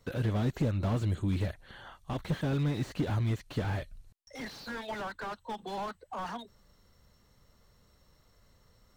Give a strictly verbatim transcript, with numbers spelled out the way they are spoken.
रिवायती अंदाज में हुई है। आपके ख्याल में इसकी अहमियत क्या है? इस मुलाकात को बहुत अहम